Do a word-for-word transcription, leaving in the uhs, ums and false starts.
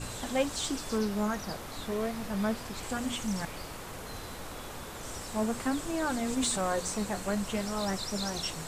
At length she grew right up, soaring at a most astonishing rate, while the company on every side set up one general acclamation.